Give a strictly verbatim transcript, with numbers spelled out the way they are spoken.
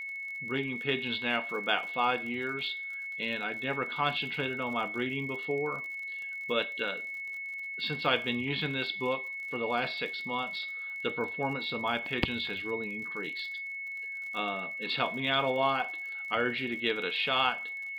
breeding pigeons now for about five years, and I'd never concentrated on my breeding before, but uh, since I've been using this book for the last six months, the performance of my pigeons has really increased. Uh, it's helped me out a lot. I urge you to give it a shot.